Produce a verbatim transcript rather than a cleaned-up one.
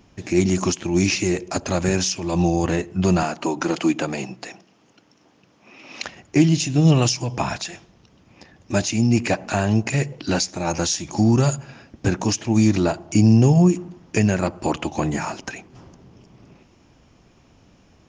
che egli costruisce attraverso l'amore donato gratuitamente. Egli ci dona la sua pace, ma ci indica anche la strada sicura per costruirla in noi e nel rapporto con gli altri.